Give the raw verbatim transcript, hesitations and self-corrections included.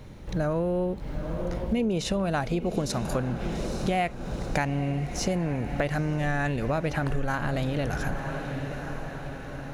แล้วไม่มีช่วงเวลาที่พวกคุณสองคนแยกกันเช่นไปทำงานหรือว่าไปทำธุระอะไรอย่างนี้เลยเหรอครับ